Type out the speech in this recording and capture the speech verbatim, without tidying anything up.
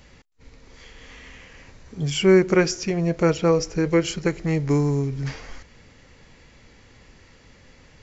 Джой, прости меня, пожалуйста, я больше так не буду.